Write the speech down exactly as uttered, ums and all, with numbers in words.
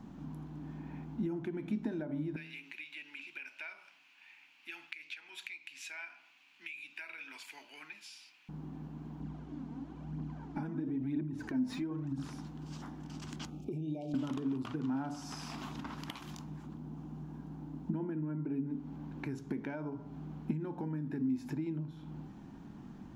Y aunque me quiten la vida y engrillen mi libertad, y aunque chamusquen quizá mi guitarra en los fogones, han de vivir mis canciones en el alma de los demás. No me nombren que es pecado y no comenten mis trinos.